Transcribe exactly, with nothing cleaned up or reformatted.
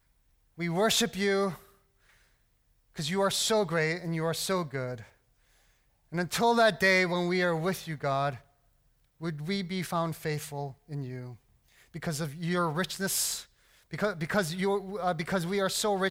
We worship you because you are so great and you are so good. And until that day when we are with you, God, would we be found faithful in you because of your richness, because, because, you, uh, because we are so rich